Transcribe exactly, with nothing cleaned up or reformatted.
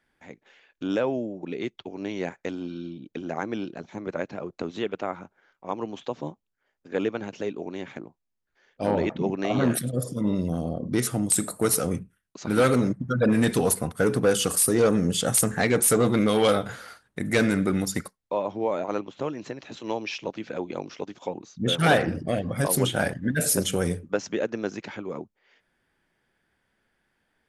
حاجة. لو لقيت أغنية ال- اللي عامل الألحان بتاعتها أو التوزيع بتاعها عمرو مصطفى، غالبا هتلاقي الأغنية حلوة. لو اه، لقيت عمرو أغنية مصطفى اصلا آه، بيفهم موسيقى كويس قوي، لدرجه ان صحيح. الموسيقى جننته اصلا، خلته بقى الشخصيه مش احسن حاجه بسبب ان هو اتجنن بالموسيقى. اه، هو على المستوى الإنساني تحس إن هو مش لطيف قوي أو مش لطيف خالص، مش ب- ولكن عاقل، اه اه بحسه مش ول- عاقل، منسن بس شويه. بس بيقدم مزيكا حلوة قوي.